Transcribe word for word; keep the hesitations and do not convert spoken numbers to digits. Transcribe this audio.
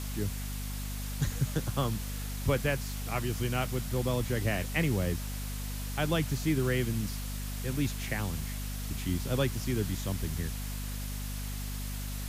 you. um, but that's obviously not what Bill Belichick had. Anyways, I'd like to see the Ravens at least challenge the Chiefs. I'd like to see there be something here.